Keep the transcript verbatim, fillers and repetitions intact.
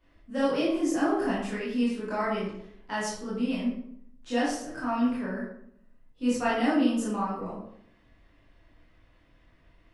though in his own country he is regarded as plebeian, just a common cur. He is by no means a mongrel.